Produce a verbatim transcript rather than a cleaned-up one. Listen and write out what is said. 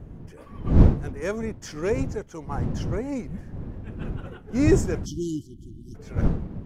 And every traitor to my trade is a traitor to the trade.